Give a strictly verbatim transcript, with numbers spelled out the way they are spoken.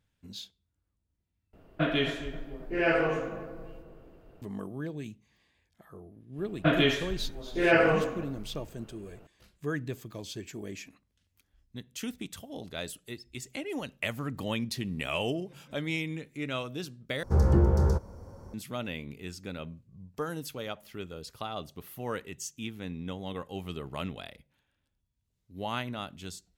Them are really are really good choices. So he's putting himself into a very difficult situation. Now, truth be told, guys, is, is anyone ever going to know? I mean, you know, this bear running is going to burn its way up through those clouds before it's even no longer over the runway. Why not just